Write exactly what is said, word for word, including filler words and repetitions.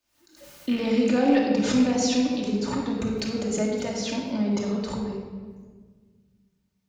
Les rigoles de fondations et les trous de poteaux des habitations ont été retrouvés.